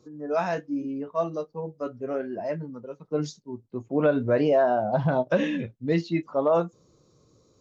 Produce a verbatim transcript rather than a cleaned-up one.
ان الواحد يخلص هوبا الدرا... الايام المدرسه خلصت والطفوله البريئه مشيت خلاص.